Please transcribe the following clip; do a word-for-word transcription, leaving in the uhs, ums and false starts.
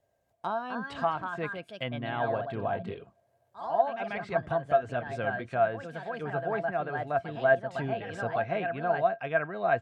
I'm, I'm toxic, toxic, and, and now what do I do? All, I'm actually I'm pumped about this episode because it was a voicemail that was left that led to this. Of like, hey, you know what? I got to realize